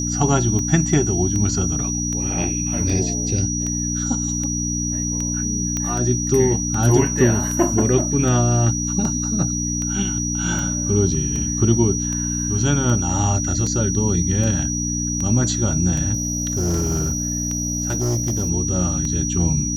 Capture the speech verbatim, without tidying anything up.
서가지고 팬티에다 오줌을 싸더라고. 와, 네 진짜. 아이고. 아직도 그, 아직도 멀었구나. 그러지. 그리고 요새는 아 다섯 살도 이게 만만치가 않네. 그 사교육이다 뭐다 이제 좀